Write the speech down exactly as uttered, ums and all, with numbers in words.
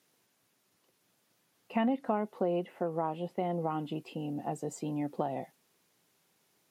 Kanitkar played for Rajasthan Ranji team as a senior player.